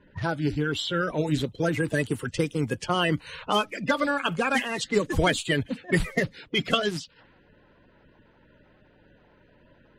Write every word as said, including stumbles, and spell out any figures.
have you here, sir. Always a pleasure. Thank you for taking the time. Uh, Governor, I've got to ask you a question because